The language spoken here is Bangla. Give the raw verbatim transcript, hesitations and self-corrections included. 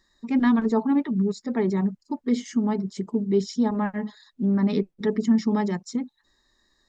না মানে যখন আমি একটু বুঝতে পারি যে আমি খুব বেশি সময় দিচ্ছি, খুব বেশি আমার উম, মানে এটার পিছনে সময় যাচ্ছে,